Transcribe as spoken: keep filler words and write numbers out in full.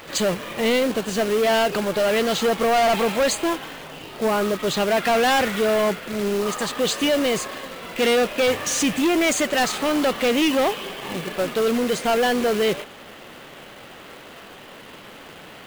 ¿Eh? Entonces habría, como todavía no ha sido aprobada la propuesta, cuando pues habrá que hablar. Yo estas cuestiones creo que si tiene ese trasfondo que digo, que todo el mundo está hablando de